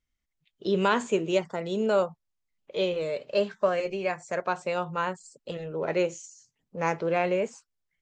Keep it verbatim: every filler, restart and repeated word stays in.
Y más si el día está lindo, eh, es poder ir a hacer paseos más en lugares naturales.